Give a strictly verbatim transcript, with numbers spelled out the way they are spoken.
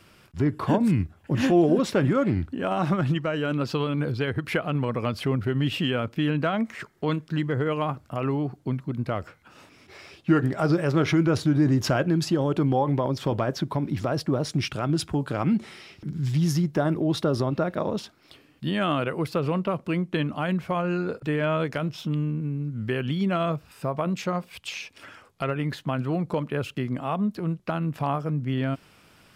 Willkommen und frohe Ostern, Jürgen. Ja, mein lieber Jan, das war eine sehr hübsche Anmoderation für mich hier. Vielen Dank und liebe Hörer, hallo und guten Tag. Jürgen, also erstmal schön, dass du dir die Zeit nimmst, hier heute Morgen bei uns vorbeizukommen. Ich weiß, du hast ein strammes Programm. Wie sieht dein Ostersonntag aus? Ja, der Ostersonntag bringt den Einfall der ganzen Berliner Verwandtschaft. Allerdings, mein Sohn kommt erst gegen Abend und dann fahren wir